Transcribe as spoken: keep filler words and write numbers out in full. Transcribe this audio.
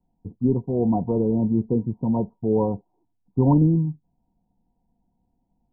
It's beautiful. My brother Andrew, thank you so much for joining